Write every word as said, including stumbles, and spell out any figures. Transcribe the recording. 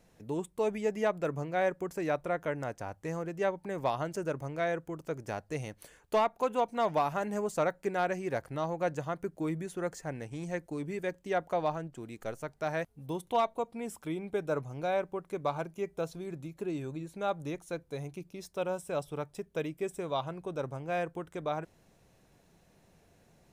दोस्तों अभी यदि आप दरभंगा एयरपोर्ट से यात्रा करना चाहते हैं और यदि आप अपने वाहन से दरभंगा एयरपोर्ट तक जाते हैं तो आपको जो अपना वाहन है वो सड़क किनारे ही रखना होगा, जहां पे कोई भी सुरक्षा नहीं है, कोई भी व्यक्ति आपका वाहन चोरी कर सकता है। दोस्तों आपको अपनी स्क्रीन पे दरभंगा एयरपोर्ट के बाहर की एक तस्वीर दिख रही होगी, जिसमें आप देख सकते हैं कि किस तरह से असुरक्षित तरीके से वाहन को दरभंगा एयरपोर्ट के बाहर